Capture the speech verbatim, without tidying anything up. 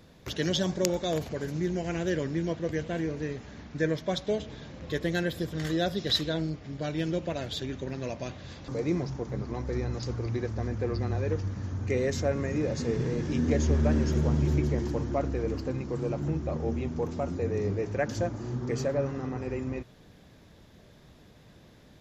Que no sean provocados por el mismo ganadero, el mismo propietario de, de los pastos, que tengan excepcionalidad y que sigan valiendo para seguir cobrando la P A C. Pedimos, porque nos lo han pedido a nosotros directamente los ganaderos, que esas medidas eh, y que esos daños se cuantifiquen por parte de los técnicos de la Junta o bien por parte de, de Traxa, que se haga de una manera inmediata.